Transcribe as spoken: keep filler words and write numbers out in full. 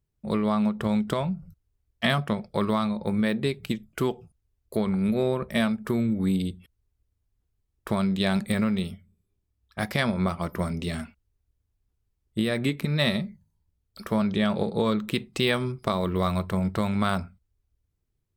olwango tong tong, ento olwango omedde ki tuk kun ngur en tung wi twon dyang enoni. Akem omako twon dyang. I agikine, twon dyang ool ki tim pa olwango tong tong man.